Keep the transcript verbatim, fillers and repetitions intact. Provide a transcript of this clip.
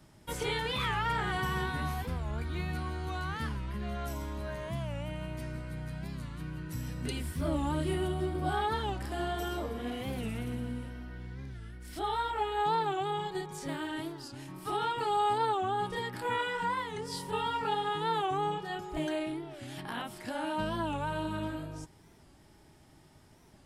Before you walk away, for all the times, for all the cries, for all the pain I've caused.